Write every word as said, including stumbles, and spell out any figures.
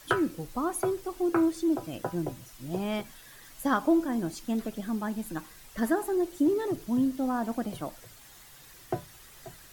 じゅうごパーセント ほどを占めているんですね。さあ、今回の試験的販売ですが、田沢さんが気になるポイントはどこでしょう？